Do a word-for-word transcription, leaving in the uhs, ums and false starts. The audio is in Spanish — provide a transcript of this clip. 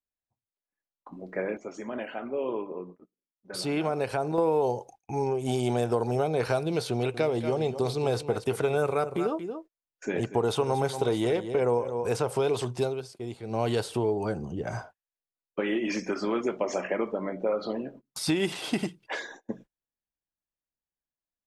Como que es así manejando de la Sí, nada. manejando mm, y me dormí manejando y me sumí el cabellón y entonces me desperté y frené rápido Sí, y sí. por eso no me estrellé, pero esa fue de las últimas veces que dije, no, ya estuvo bueno, ya. Oye, ¿y si te subes de pasajero también te da sueño? Sí,